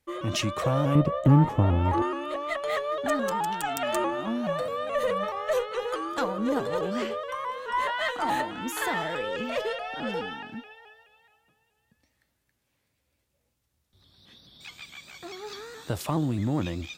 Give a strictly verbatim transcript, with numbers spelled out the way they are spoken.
And she cried and cried. Oh, no. Oh, I'm sorry. Mm. The following morning,